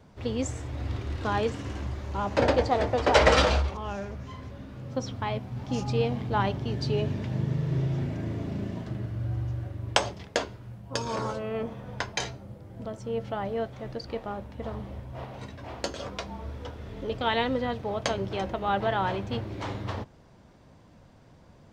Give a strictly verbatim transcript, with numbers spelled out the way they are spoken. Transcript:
Please guys आप लोग के चैनल पर जाइए और सब्सक्राइब कीजिए, लाइक कीजिए और बस ये फ्राई होते हैं तो उसके बाद फिर हम निकाला। मुझे आज बहुत तंग किया था, बार बार आ रही थी।